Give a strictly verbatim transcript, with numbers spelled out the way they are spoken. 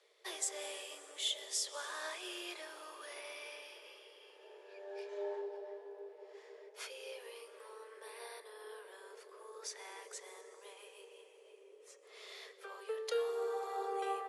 eyes anxious, wide awake, fearing all manner of ghouls, hags, and wraiths. For your dark